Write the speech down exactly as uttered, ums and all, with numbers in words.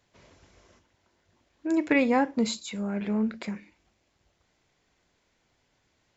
неприятности у аленки